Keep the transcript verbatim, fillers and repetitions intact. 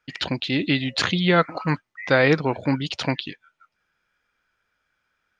tronqué et du triacontaèdre rhombique tronqué.